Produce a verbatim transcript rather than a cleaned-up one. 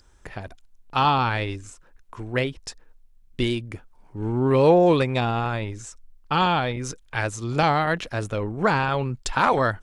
had eyes, great, big, rolling eyes, eyes as large as the round tower.